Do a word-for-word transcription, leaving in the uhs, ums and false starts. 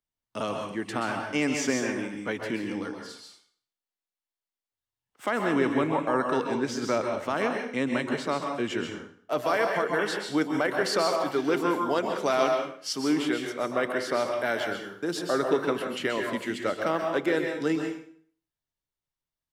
of your time and sanity by tuning alerts. Finally, we have one more article, and this is about Avaya and Microsoft Azure. Avaya partners with Microsoft to deliver one cloud solutions on Microsoft Azure. This article comes from channel futures dot com. Again, link